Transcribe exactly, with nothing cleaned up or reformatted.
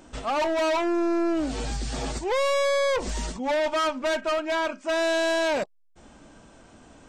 Au, au! Uuu! Głowa w betoniarce!